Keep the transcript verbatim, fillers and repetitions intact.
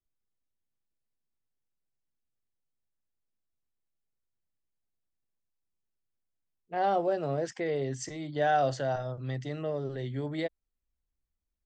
Ah, bueno, es que sí, ya, o sea, metiéndole lluvia.